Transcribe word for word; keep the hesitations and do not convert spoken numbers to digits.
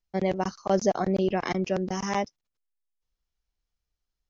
و خاضعانهای را انجام دهد.